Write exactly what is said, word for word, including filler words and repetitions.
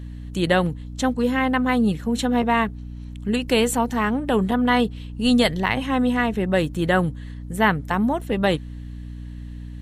tỷ đồng trong quý hai năm hai nghìn không trăm hai mươi ba. Lũy kế sáu tháng đầu năm nay ghi nhận lãi hai mươi hai phẩy bảy tỷ đồng, giảm tám mươi mốt phẩy bảy